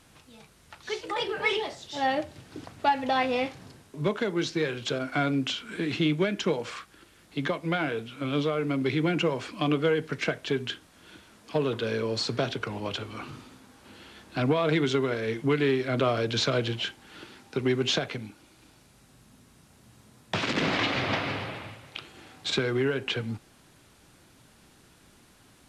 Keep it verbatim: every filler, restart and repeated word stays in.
Yeah. Good favourite readers. Hello, Brad and I here. Booker was the editor, and he went off. He got married, and as I remember, he went off on a very protracted holiday or sabbatical or whatever. And while he was away, Willie and I decided that we would sack him. So we wrote to him.